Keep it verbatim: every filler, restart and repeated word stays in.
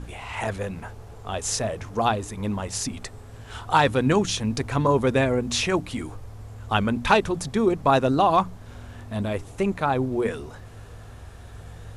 Heaven, I said, rising in my seat. I've a notion to come over there and choke you. I'm entitled to do it by the law, and I think I will.